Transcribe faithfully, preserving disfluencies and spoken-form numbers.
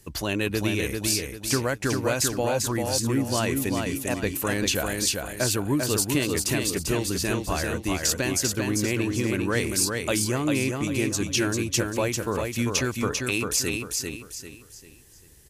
The Planet of the Apes. Director Wes Ball breathes new life into the epic franchise. As a ruthless king attempts to build his empire at the expense of the remaining human race, a young ape begins a journey to fight for a future for apes.